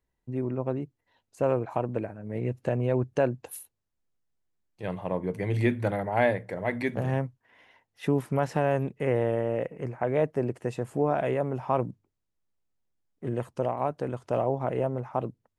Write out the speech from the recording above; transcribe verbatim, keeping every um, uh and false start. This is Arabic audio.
دي واللغة دي بسبب الحرب العالمية التانية والتالتة. يا نهار ابيض، جميل جدا، انا معاك انا معاك جدا. فاهم؟ شوف مثلا آه، الحاجات اللي اكتشفوها أيام الحرب، الاختراعات اللي اخترعوها أيام الحرب.